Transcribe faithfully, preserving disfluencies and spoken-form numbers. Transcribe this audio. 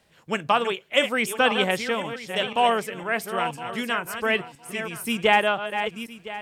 When, by the way, every study has shown that bars and restaurants do not spread C D C data.